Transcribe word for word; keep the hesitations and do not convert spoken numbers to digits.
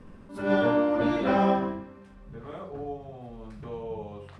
Seguridad. De nuevo, un, dos.